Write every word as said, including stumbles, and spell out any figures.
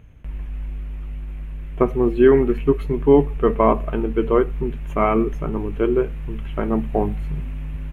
Das Museum des Luxembourg bewahrt eine bedeutende Zahl seiner Modelle und kleiner Bronzen.